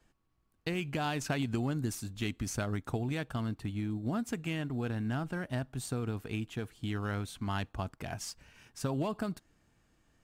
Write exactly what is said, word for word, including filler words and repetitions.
Hey guys, how you doing? This is J P Sarikolia coming to you once again with another episode of Age of Heroes, my podcast. So welcome to